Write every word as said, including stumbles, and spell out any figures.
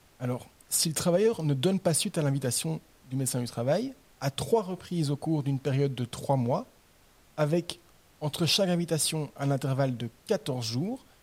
Alors, si le travailleur ne donne pas suite à l'invitation du médecin du travail, à trois reprises au cours d'une période de trois mois, avec entre chaque invitation un intervalle de quatorze jours,